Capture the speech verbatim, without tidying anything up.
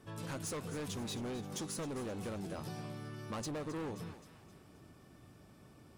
각 서클의 중심을 축선으로 연결합니다. 마지막으로